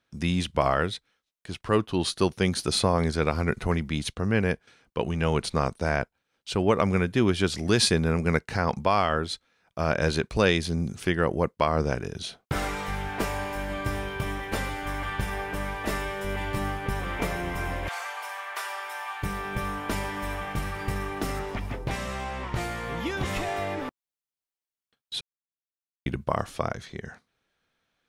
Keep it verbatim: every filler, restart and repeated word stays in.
these bars because Pro Tools still thinks the song is at one hundred twenty beats per minute, but we know it's not that. So what I'm going to do is just listen, and I'm going to count bars uh, as it plays and figure out what bar that is. So to bar five here.